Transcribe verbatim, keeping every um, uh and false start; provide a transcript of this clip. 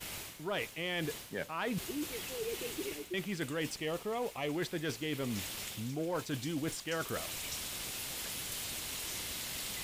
Right, and yeah. I think he's a great Scarecrow. I wish they just gave him more to do with Scarecrow.